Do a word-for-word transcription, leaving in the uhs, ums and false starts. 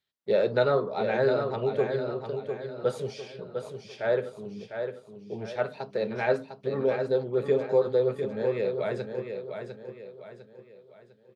يا إن أنا أنا عايز أنا هاموت وأجيب بس مش بس مش عارف مش عارف ومش عارف حتى يعني أنا عايز طول الوقت دايمًا بيبقى في أفكار دايمًا في دماغي وعايز أكتبها وعايز أكتبها وعايز أكتبها.